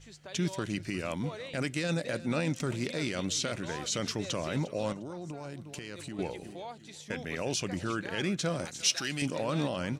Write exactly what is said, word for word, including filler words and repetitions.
two thirty p m and again at nine thirty a m Saturday Central Time on Worldwide K F U O. It may also be heard anytime streaming online